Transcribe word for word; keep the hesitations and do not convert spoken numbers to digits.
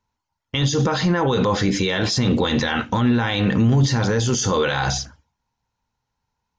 En su página web oficial se encuentran online muchas de sus obras.